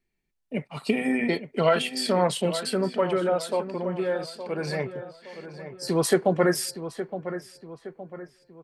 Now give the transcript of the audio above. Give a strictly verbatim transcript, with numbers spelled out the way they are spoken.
É porque eu acho que são assuntos que você não pode olhar só por um viés, por exemplo, se você compara esse